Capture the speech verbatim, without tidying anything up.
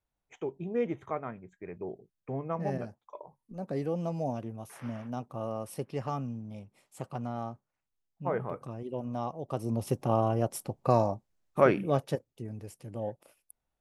ちょっとイメージつかないんですけれど、どんなもんなんでええ、すか？なんかいろんなもんありますね。なんか赤飯に魚んとはいはい。かいろんなおかず乗せたやつとか、それはい。ワチェって言うんですけど、